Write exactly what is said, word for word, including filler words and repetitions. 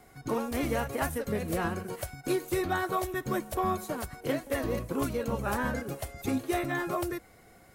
con ella te hace pelear. Y si va donde tu esposa, él te destruye el hogar. Si llega donde